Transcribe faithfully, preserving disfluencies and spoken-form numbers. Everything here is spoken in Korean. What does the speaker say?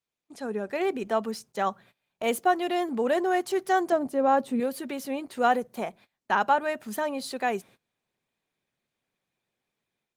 저력을 믿어보시죠. 에스파뇰은 모레노의 출전 정지와 주요 수비수인 두아르테, 나바로의 부상 이슈가